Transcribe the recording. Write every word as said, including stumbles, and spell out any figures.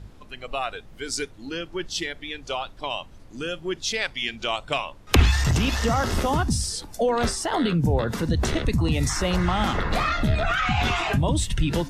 Something about it. Visit live with champion dot com. live with champion dot com. Deep dark thoughts or a sounding board for the typically insane mom? Most people